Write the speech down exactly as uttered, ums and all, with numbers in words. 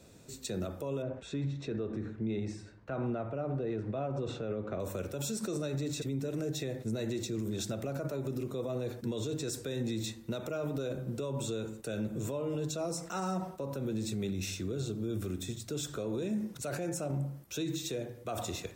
Idźcie na pole, przyjdźcie do tych miejsc. Tam naprawdę jest bardzo szeroka oferta. Wszystko znajdziecie w internecie, znajdziecie również na plakatach wydrukowanych. Możecie spędzić naprawdę dobrze ten wolny czas, a potem będziecie mieli siłę, żeby wrócić do szkoły. Zachęcam, przyjdźcie, bawcie się.